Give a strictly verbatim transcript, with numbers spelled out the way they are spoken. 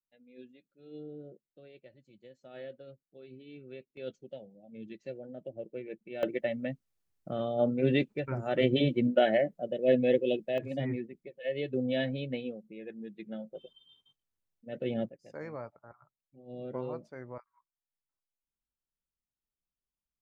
Music तो एक ऐसी चीज है, शायद कोई ही व्यक्ति अछूता होगा म्यूजिक से, वरना तो हर कोई व्यक्ति आज के टाइम में म्यूजिक के हाँ सहारे ही जिंदा है। अदरवाइज मेरे को लगता है कि ना, जी। म्यूजिक के शायद ये दुनिया ही नहीं होती अगर म्यूजिक ना होता तो। मैं तो यहाँ तक कहता सही हूँ। बात है। और बहुत सही बात।